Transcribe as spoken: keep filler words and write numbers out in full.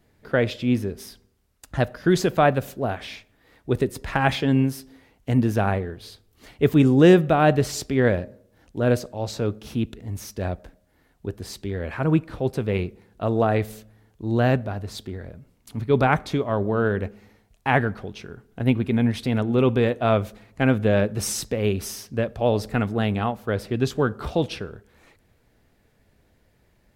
Christ Jesus, have crucified the flesh with its passions and desires. If we live by the Spirit, let us also keep in step with the Spirit. How do we cultivate a life led by the Spirit? If we go back to our word, agriculture, I think we can understand a little bit of kind of the, the space that Paul's kind of laying out for us here. This word culture.